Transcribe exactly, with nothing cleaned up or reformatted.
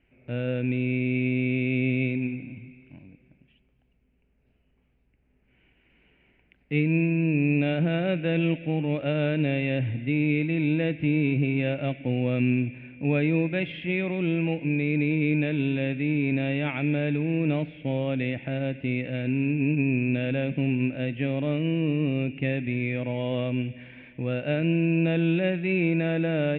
آمين. إن هذا القرآن يهدي للتي هي أقوم ويبشر المؤمنين الذين يعملون الصالحات أن لهم أجرا كبيرا وأن الذين لا